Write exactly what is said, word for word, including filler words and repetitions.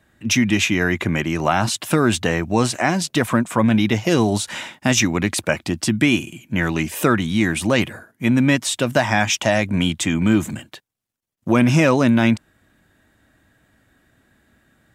Judiciary Committee last Thursday was as different from Anita Hill's as you would expect it to be, nearly thirty years later, in the midst of the hashtag Me Too movement. When Hill in nineteen